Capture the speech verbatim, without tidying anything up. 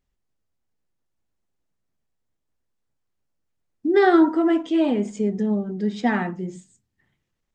Não, como é que é esse do, do Chaves?